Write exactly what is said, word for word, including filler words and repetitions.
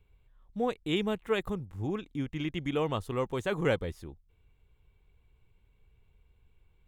মই এইমাত্ৰ এখন ভুল ইউটিলিটি বিলৰ মাচুলৰ পইচা ঘূৰাই পাইছোঁ।